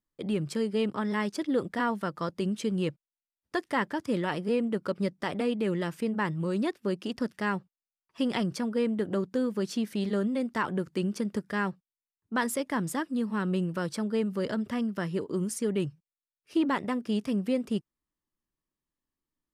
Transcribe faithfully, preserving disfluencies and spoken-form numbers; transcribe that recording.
địa điểm chơi game online chất lượng cao và có tính chuyên nghiệp. Tất cả các thể loại game được cập nhật tại đây đều là phiên bản mới nhất với kỹ thuật cao. Hình ảnh trong game được đầu tư với chi phí lớn nên tạo được tính chân thực cao. Bạn sẽ cảm giác như hòa mình vào trong game với âm thanh và hiệu ứng siêu đỉnh. Khi bạn đăng ký thành viên thì